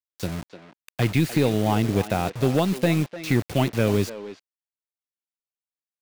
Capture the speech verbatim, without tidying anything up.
And I do feel aligned with that. The one thing to your point, though, is